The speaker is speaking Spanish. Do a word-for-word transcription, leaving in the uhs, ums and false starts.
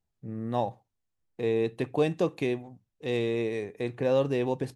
No. Eh, te cuento que eh, el creador de Bob